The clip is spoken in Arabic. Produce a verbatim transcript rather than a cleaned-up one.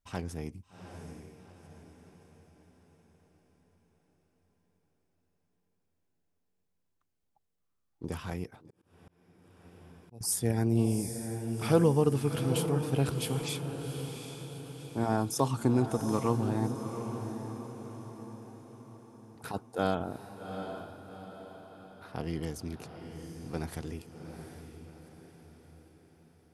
حاجة زي دي. دي حقيقة. بس يعني حلوة برضه فكرة مشروع الفراخ، مش وحشة. يعني أنصحك إن أنت تجربها يعني. حتى حبيبي يا زميلي، ربنا يخليك.